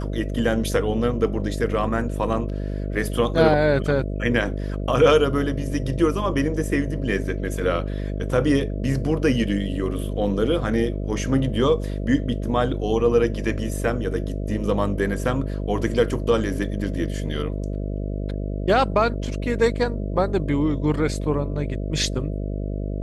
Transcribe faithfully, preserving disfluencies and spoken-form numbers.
çok etkilenmişler. Onların da burada işte ramen falan restoranları Ha, var. evet evet. Aynen. Ara ara böyle biz de gidiyoruz ama benim de sevdiğim lezzet mesela. E, tabii biz burada yürü- yiyoruz onları. Hani hoşuma gidiyor. Büyük bir ihtimal o oralara gidebilsem ya da gittiğim zaman denesem oradakiler çok daha lezzetlidir diye düşünüyorum. Ya ben Türkiye'deyken ben de bir Uygur restoranına gitmiştim.